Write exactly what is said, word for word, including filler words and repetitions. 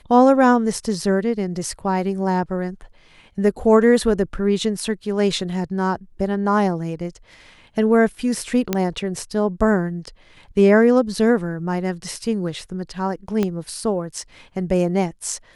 All around this deserted and disquieting labyrinth, in the quarters where the Parisian circulation had not been annihilated, and where a few street lanterns still burned, the aerial observer might have distinguished the metallic gleam of swords and bayonets,